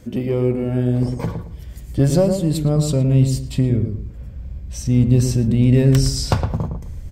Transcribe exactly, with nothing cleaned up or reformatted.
deodorant. This actually smells so nice too. See this Adidas